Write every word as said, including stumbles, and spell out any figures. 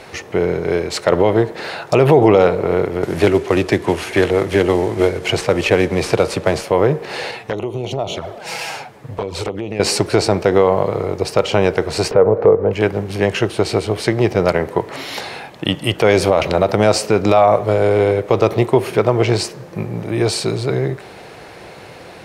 skarbowych, ale w ogóle wielu polityków, wielu, wielu przedstawicieli administracji państwowej, jak również naszych. Bo zrobienie z sukcesem tego, dostarczenie tego systemu to będzie jednym z większych sukcesów Sygnity na rynku. I, I to jest ważne. Natomiast dla podatników wiadomo, że jest, jest